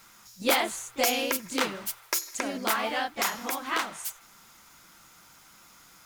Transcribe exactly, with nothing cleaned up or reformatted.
Yes, they do, to light up that whole house.